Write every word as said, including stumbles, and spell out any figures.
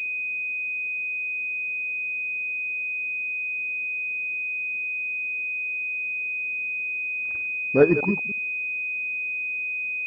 Bah écoute,